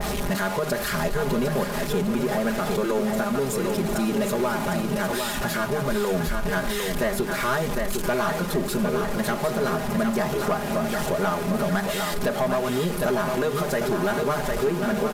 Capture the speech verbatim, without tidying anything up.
นะครับก็จะขายหุ้นตัวนี้หมดเห็น วี ดี ไอ มันปรับตัวลงตามเรื่องเศรษฐกิจจีนอะไรก็ว่าไปนะครับราคาหุ้นมันลงนะแต่สุดท้ายแต่สุดตลาดก็ถูกเสมอนะครับเพราะตลาดมันใหญ่กว่าก่อนใหญ่กว่าเราถูกไหมแต่พอมาวันนี้ตลาดเริ่มเข้าใจถูกแล้วว่าเฮ้ยมัน